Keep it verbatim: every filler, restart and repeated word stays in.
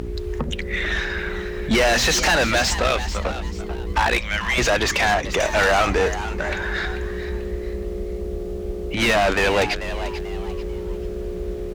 Yeah, it's just kind of messed up. So adding memories, I just can't get around it. Yeah, they're like